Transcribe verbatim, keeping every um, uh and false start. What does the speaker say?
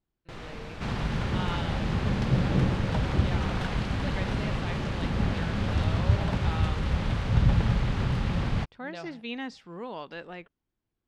Taurus's no. Venus ruled. It like